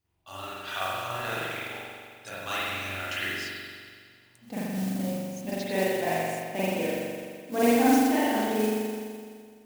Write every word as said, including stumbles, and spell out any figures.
on how to find other people that might be in our trees. Definitely. Such good advice. Thank you. When it comes to